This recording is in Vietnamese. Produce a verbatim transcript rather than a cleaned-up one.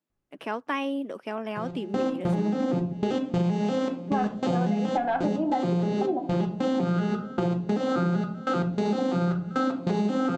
Khéo tay, độ khéo léo, tỉ mỉ là gì? Vâng, điều đấy sau đó hình như là